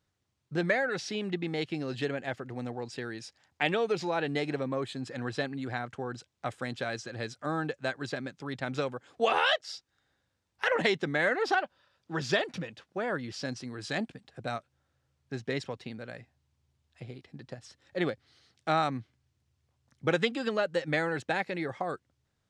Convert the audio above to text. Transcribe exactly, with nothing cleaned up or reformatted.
The Mariners seem to be making a legitimate effort to win the World Series. I know there's a lot of negative emotions and resentment you have towards a franchise that has earned that resentment three times over. What? I don't hate the Mariners. I don't... Resentment? Where are you sensing resentment about this baseball team that I, I hate and detest? Anyway, um, but I think you can let the Mariners back into your heart